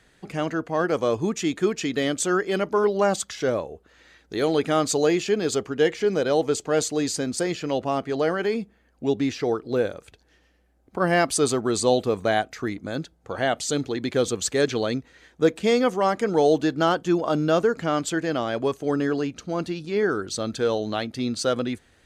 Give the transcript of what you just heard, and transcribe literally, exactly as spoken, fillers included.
Counterpart of a hoochie coochie dancer in a burlesque show. The only consolation is a prediction that Elvis Presley's sensational popularity will be short-lived. Perhaps as a result of that treatment, perhaps simply because of scheduling, the king of rock and roll did not do another concert in Iowa for nearly twenty years until nineteen seventy.